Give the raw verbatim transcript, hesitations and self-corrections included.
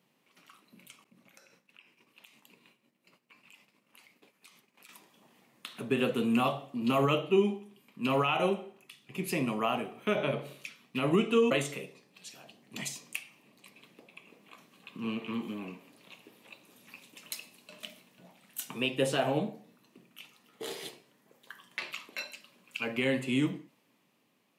A bit of the Naruto, Naruto. I keep saying Naruto. Naruto rice cake. Just got it. Nice. Mm mm mm. Make this at home. I guarantee you,